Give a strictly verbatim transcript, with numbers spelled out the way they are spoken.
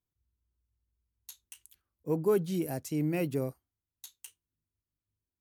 ogójì àti mẹ́jọ.